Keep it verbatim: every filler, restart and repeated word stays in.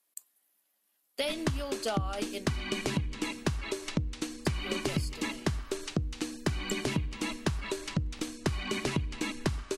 Then you'll die in your destiny.